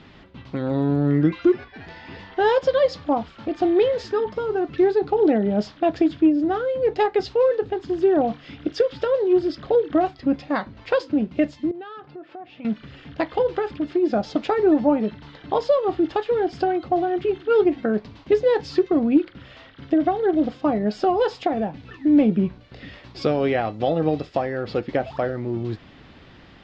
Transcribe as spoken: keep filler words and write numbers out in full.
That's an ice puff. It's a mean snow cloud that appears in cold areas. Max H P is nine, attack is four, defense is zero. It swoops down and uses cold breath to attack. Trust me, it's not refreshing. That cold breath can freeze us, so try to avoid it. Also, if we touch it when it's throwing cold energy, we'll get hurt. Isn't that super weak? They're vulnerable to fire, so let's try that. Maybe. So yeah, vulnerable to fire, so if you got fire moves...